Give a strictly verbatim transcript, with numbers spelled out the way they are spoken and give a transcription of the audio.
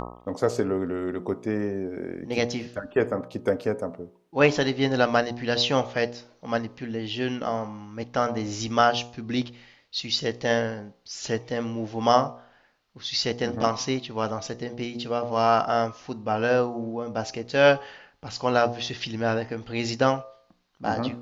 Donc ça, c'est le, le- le côté euh, qui, qui négatif. t'inquiète, un- qui t'inquiète un peu. Oui, ça devient de la manipulation en fait. On manipule les jeunes en mettant des images publiques sur certains, certains mouvements ou sur certaines Mhm. pensées. Tu vois, dans certains pays, tu vas voir un footballeur ou un basketteur parce qu'on l'a vu se filmer avec un président. Bah, du Mhm.